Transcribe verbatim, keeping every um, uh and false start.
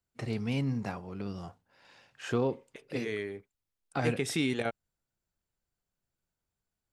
Tremenda, boludo. Yo, Es eh, que, a es ver, que sí, la